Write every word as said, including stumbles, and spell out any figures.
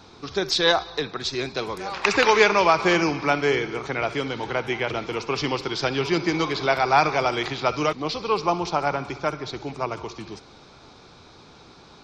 usted sea el presidente del gobierno. Este gobierno va a hacer un plan de regeneración democrática durante los próximos tres años. Yo entiendo que se le haga larga la legislatura. Nosotros vamos a garantizar que se cumpla la Constitución.